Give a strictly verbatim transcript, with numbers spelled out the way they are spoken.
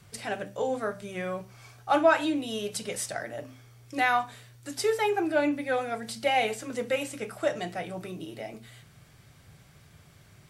kind of an overview on what you need to get started. Now, the two things I'm going to be going over today is some of the basic equipment that you'll be needing.